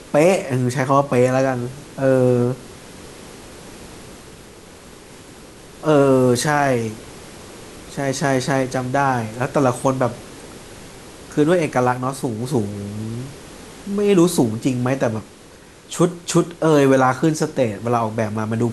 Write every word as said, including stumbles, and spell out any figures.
เป๊ะใช้คำว่าเป๊ะแล้วกันเออเออใช่ใช่ใช่ใช่จำได้แล้วแต่ละคนแบบคือด้วยเอกลักษณ์เนาะสูงสูงไม่รู้สูงจริงไหมแต่แบบชุดชุดเอยเวลาขึ้นสเตจเวลาออกแบบมามันดู